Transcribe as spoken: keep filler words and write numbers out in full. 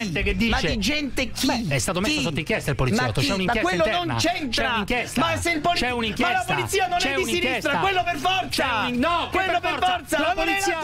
Che dice, ma di gente chi? Beh, è stato messo chi? sotto inchiesta il poliziotto. C'è un'inchiesta interna. Ma quello non c'entra. Ma se il poliziotto, ma la polizia non è di sinistra, quello per forza. Un... No, quello per forza. Per forza. La polizia